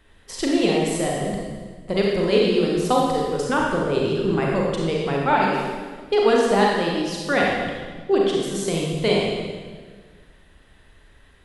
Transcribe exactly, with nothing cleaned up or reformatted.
To me I said, that if the lady you insulted was not the lady whom I hoped to make my wife, it was that lady's friend, which is the same thing.